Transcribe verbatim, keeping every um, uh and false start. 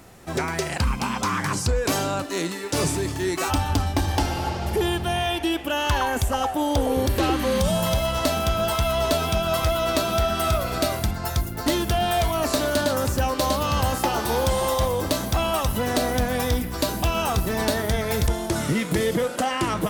Já era na bagaceira antes de você chegar. Que vem depressa, por favor, e dê uma chance ao nosso amor. Oh, vem, oh, vem. E baby, eu tava